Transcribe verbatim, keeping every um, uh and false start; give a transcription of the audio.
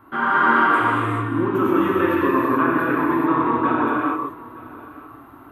Muchos oyentes conocerán este momento con Carlos